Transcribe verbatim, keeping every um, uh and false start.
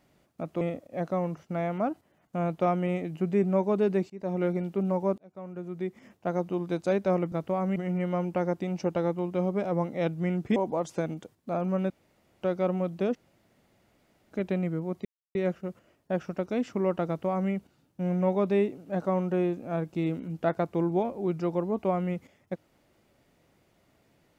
তো অ্যাকাউন্ট নাই আমার। তো আমি যদি নগদে দেখি তাহলে কিন্তু নগদ অ্যাকাউন্টে যদি টাকা তুলতে চাই তাহলে তো আমি মিনিমাম টাকা তিনশো টাকা তুলতে হবে এবং অ্যাডমিন ফি পার্সেন্ট, তার মানে টাকার মধ্যে কেটে নিবে প্রতি একশো একশো টাকায় ষোলো টাকা। তো আমি নগদেই অ্যাকাউন্টে আর কি টাকা তুলবো, উইথড্র করব। তো আমি